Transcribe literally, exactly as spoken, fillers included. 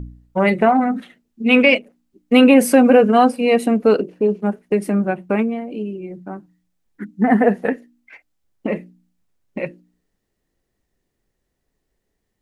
Ou então ninguém, ninguém se lembra de nós e acham que, que nós pertencemos à Espanha e então.